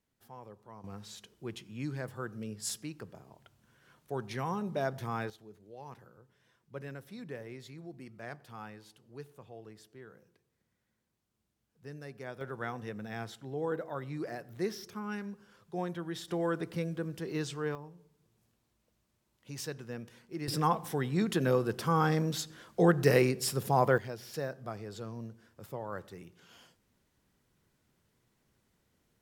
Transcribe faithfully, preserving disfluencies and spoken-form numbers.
Father promised, which you have heard me speak about. For John baptized with water, but in a few days you will be baptized with the Holy Spirit." Then they gathered around him and asked, "Lord, are you at this time going to restore the kingdom to Israel?" He said to them, "It is not for you to know the times or dates the Father has set by his own authority,